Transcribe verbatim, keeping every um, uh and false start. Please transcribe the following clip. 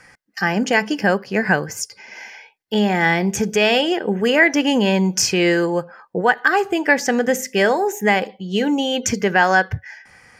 I am Jackie Koch, your host, and today we are digging into what I think are some of the skills that you need to develop